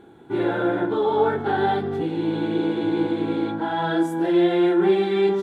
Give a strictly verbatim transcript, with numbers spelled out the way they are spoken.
Dear Lord and King, as they reach